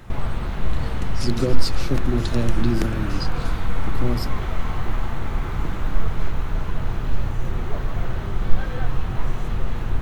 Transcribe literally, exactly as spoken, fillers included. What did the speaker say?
The gods should not have desires, because